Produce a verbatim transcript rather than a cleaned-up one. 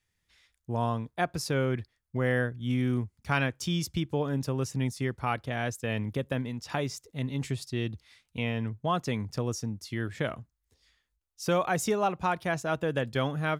long episode where you kind of tease people into listening to your podcast and get them enticed and interested and wanting to listen to your show. So I see a lot of podcasts out there that don't have